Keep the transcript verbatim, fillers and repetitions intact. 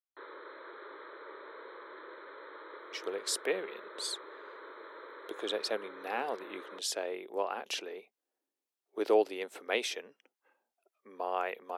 actual experience, because it's only now that you can say, well, actually, with all the information, my my